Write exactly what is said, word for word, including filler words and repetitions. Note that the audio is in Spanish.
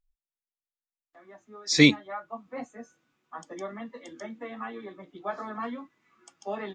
Había sido detenida sí. ya dos veces, anteriormente, el veinte de mayo y el veinticuatro de mayo, por el